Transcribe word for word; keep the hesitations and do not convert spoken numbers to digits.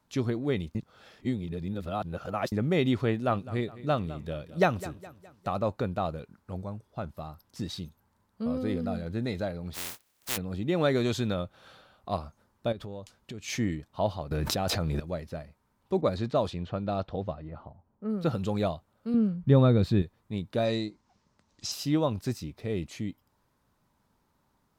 就会为你，因为你的灵的很大，你的魅力会让会让你的样子达到更大的容光焕发、自信啊，这有道理，这是内在的东西，这个东西。另外一个就是呢，啊，拜托就去好好的加强你的外在，不管是造型、穿搭、头发也好，嗯，这很重要。嗯，另外一个是你该希望自己可以去